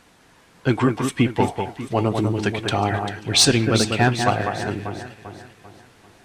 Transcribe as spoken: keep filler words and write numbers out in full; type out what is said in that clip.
A group of people, one of them with a guitar, were sitting by the campfire.